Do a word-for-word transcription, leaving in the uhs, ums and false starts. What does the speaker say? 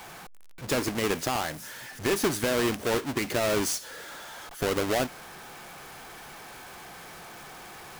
designated time. This is very important because for the one